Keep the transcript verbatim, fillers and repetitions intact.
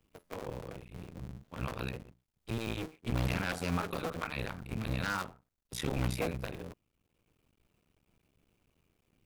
Y, bueno, vale. Y, y mañana se marco de otra manera. Y mañana, según me sienta, yo